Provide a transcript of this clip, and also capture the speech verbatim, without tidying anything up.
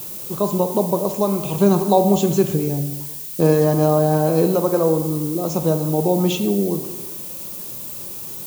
الخصم هتطبق اصلا، انتوا حرفيا هتطلعوا بموسم صفري يعني. آه، يعني يعني الا بقى لو للاسف يعني الموضوع مشي و